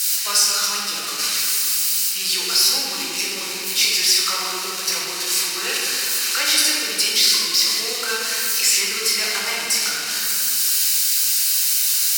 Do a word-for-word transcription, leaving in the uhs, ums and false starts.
Спас Нахматьяков. Ее особо регулирует учительскую команду опыт работы в ФБР в качестве поведенческого психолога, исследователя, аналитика.